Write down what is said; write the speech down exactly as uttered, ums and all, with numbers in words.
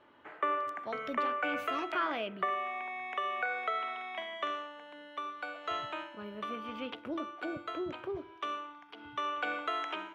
Falta de atenção, Caleb. Vai, vai, vai, vai, vai. Pula, pula, pula, pula.